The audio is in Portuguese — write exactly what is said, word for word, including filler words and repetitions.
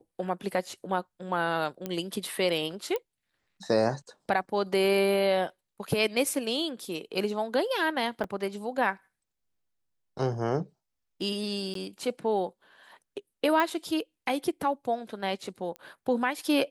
uma aplicati uma, uma, um link diferente Certo. para poder. Porque nesse link eles vão ganhar, né? Para poder divulgar. Uhum. E, tipo, eu acho que aí que tá o ponto, né? Tipo, por mais que